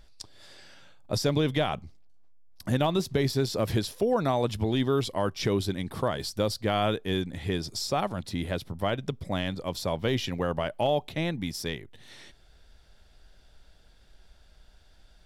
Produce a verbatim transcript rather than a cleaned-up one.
Assembly of God. And on this basis of his foreknowledge, believers are chosen in Christ. Thus, God in his sovereignty has provided the plans of salvation whereby all can be saved.